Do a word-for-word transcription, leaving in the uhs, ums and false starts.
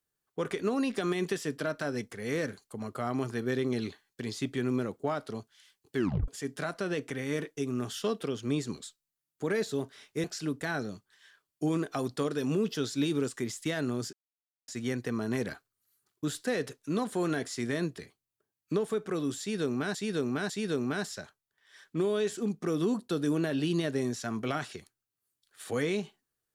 Porque no únicamente se trata de creer, como acabamos de ver en el principio número cuatro, pero se trata de creer en nosotros mismos. Por eso, Max Lucado, un autor de muchos libros cristianos, de la siguiente manera: usted no fue un accidente, no fue producido en masa, en masa, en masa, no es un producto de una línea de ensamblaje, fue